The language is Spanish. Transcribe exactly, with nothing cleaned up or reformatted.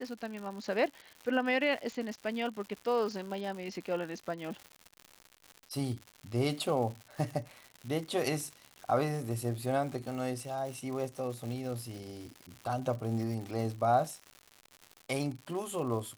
eso también vamos a ver, pero la mayoría es en español porque todos en Miami dicen que hablan español. Sí, de hecho, de hecho es a veces decepcionante que uno dice, ay, sí, voy a Estados Unidos y, y tanto he aprendido inglés, vas, e incluso los